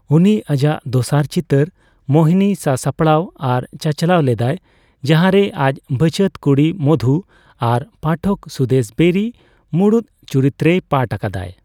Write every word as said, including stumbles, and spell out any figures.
ᱩᱱᱤ ᱟᱡᱟᱜ ᱫᱚᱥᱟᱨ ᱪᱤᱛᱟᱹᱨ ᱢᱳᱦᱤᱱᱤ ᱥᱟᱥᱟᱯᱲᱟᱣ ᱟᱨ ᱪᱟᱪᱞᱟᱣ ᱞᱮᱫᱟᱭ, ᱡᱟᱦᱟᱸᱨᱮ ᱟᱡ ᱵᱷᱟᱪᱟᱹᱛ ᱠᱩᱲᱤ ᱢᱚᱫᱷᱩ ᱟᱨ ᱯᱟᱴᱷᱚᱠ ᱥᱩᱫᱮᱥ ᱵᱮᱨᱤ ᱢᱩᱲᱩᱫ ᱪᱩᱨᱤᱛ ᱨᱮᱭ ᱯᱟᱴᱷ ᱟᱠᱟᱫᱟᱭ ᱾